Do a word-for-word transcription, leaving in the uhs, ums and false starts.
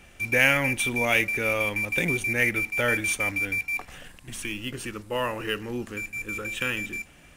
down to like um, I think it was negative thirty something. You see, you can see the bar on here moving as I change it.